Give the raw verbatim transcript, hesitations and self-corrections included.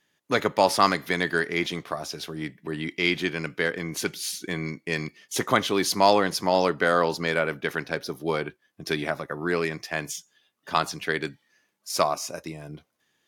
like a balsamic vinegar aging process where you where you age it in a bar- in in in sequentially smaller and smaller barrels made out of different types of wood until you have like a really intense concentrated sauce at the end.